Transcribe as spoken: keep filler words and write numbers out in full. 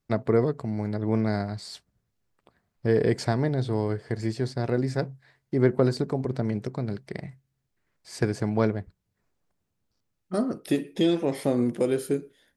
una prueba como en algunas eh, exámenes o ejercicios a realizar y ver cuál es el comportamiento con el que se desenvuelven. Ah, ti- tienes razón, me parece.